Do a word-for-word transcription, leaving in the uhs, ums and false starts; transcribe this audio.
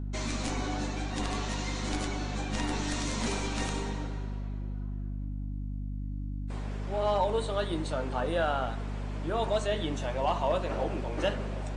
哇！我都想喺現場睇啊！如果我嗰時喺現場嘅話，後一定好唔同啫。